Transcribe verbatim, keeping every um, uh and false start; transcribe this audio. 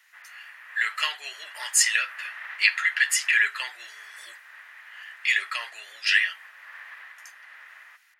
Le kangourou antilope est plus petit que le kangourou roux et le kangourou géant.